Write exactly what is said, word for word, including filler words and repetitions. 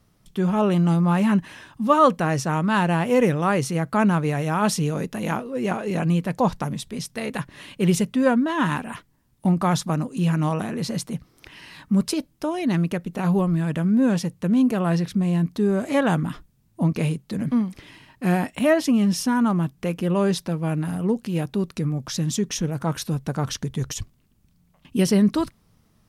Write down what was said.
pystyy hallinnoimaan ihan valtaisaa määrää erilaisia kanavia ja asioita ja, ja, ja niitä kohtaamispisteitä. Eli se työmäärä on kasvanut ihan oleellisesti. Mutta sitten toinen, mikä pitää huomioida myös, että minkälaiseksi meidän työelämä on kehittynyt. Mm. Helsingin Sanomat teki loistavan lukijatutkimuksen syksyllä kaksituhattakaksikymmentäyksi. Ja sen tut-